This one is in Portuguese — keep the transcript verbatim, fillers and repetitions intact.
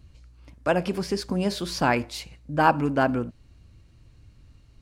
para que vocês conheçam o site w w w